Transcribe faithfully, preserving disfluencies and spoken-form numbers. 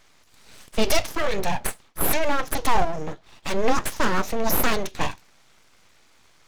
They did find it soon after dawn, and not far from the sand pit.